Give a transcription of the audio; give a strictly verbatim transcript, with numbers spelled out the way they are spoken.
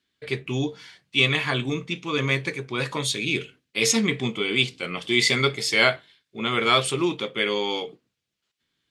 que tú tienes algún tipo de meta que puedes conseguir. Ese es mi punto de vista. No estoy diciendo que sea una verdad absoluta, pero